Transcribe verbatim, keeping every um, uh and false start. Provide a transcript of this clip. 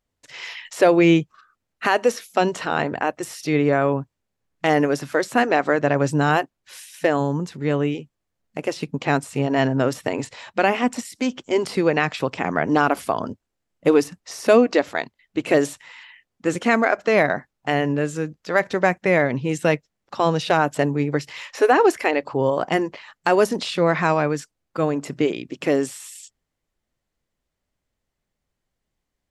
So we had this fun time at the studio, and it was the first time ever that I was not filmed, really. I guess you can count C N N and those things, but I had to speak into an actual camera, not a phone. It was so different because there's a camera up there and there's a director back there, and he's like calling the shots, and we were, so that was kind of cool. And I wasn't sure how I was going to be because